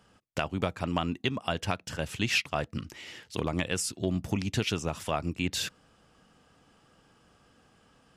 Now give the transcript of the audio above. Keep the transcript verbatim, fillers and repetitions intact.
Darüber kann man im Alltag trefflich streiten, solange es um politische Sachfragen geht.